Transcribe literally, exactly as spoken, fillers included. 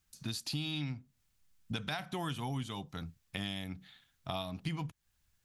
this team, the back door is always open, and um, people